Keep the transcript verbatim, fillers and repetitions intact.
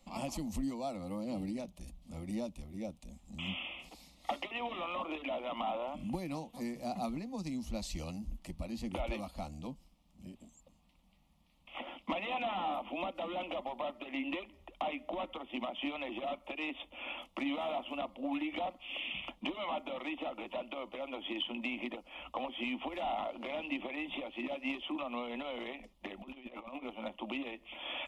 Hace un frío bárbaro, ¿eh? Abrigate, abrigate, abrigate. ¿A qué debo el honor de la llamada? Bueno, eh, hablemos de inflación, que parece que Dale. está bajando. Eh. Mañana, fumata blanca por parte del INDEC. Hay cuatro estimaciones ya, tres privadas, una pública. Yo me mato de risa que están todos esperando si es un dígito, como si fuera gran diferencia, si da diez uno, nueve nueve, del punto de vista económico es una estupidez.